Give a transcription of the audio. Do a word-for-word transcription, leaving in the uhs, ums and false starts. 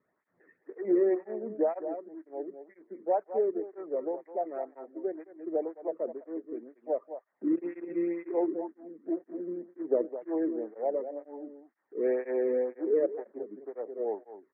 njalo ngokuthi bathele sezalokuhlangana kube nesizalokuhlangana besezeniswa izakhiwo ezenzakala ku-airport eVictoria Falls